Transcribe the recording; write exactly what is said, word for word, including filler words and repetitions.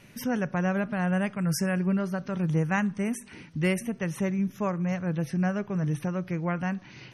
Uso de la palabra para dar a conocer algunos datos relevantes de este tercer informe relacionado con el estado que guardan